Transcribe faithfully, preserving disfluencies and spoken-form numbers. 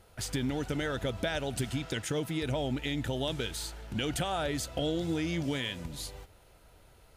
In North America battled to keep their trophy at home in Columbus. No ties, only wins.